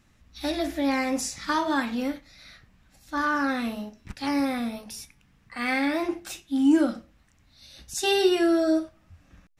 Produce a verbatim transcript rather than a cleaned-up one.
Hello friends, how are you? Fine, thanks. And you? See you.